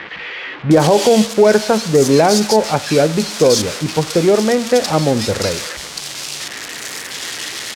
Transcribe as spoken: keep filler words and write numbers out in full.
Viajó con fuerzas de Blanco a Ciudad Victoria y posteriormente a Monterrey.